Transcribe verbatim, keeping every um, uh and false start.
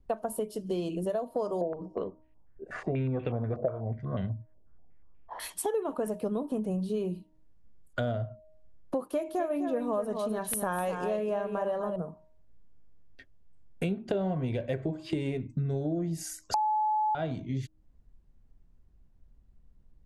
capacete deles, era horroroso. Sim, eu também não gostava muito, não. Sabe uma coisa que eu nunca entendi? Ah, Por que que a que que a Ranger Ranger Rosa Rosa tinha tinha saia e saia a e a amarela amarela? não? então, amiga, é porque nos. Ai,